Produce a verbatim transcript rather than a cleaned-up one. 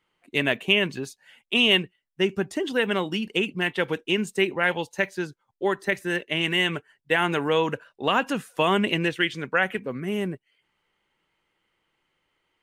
in uh, Kansas, and they potentially have an Elite Eight matchup with in-state rivals Texas or Texas A and M down the road. Lots of fun in this region of the bracket, but man,